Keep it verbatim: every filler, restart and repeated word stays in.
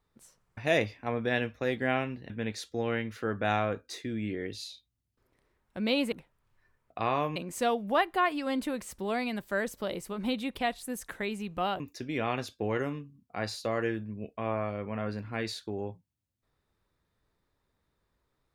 Hey, I'm Abandoned Playground. I've been exploring for about two years. Amazing. Um, So, what got you into exploring in the first place? What made you catch this crazy bug? to be honest, boredom. I started uh when I was in high school.